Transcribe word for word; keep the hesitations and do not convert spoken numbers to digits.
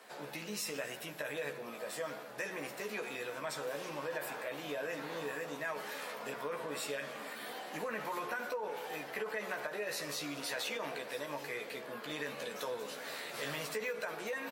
utilice las distintas vías de comunicación del Ministerio y de los demás organismos, de la Fiscalía, del M I D E, del I N A U, del Poder Judicial. Y bueno, y por lo tanto, eh, creo que hay una tarea de sensibilización que tenemos que, que cumplir entre todos. El Ministerio también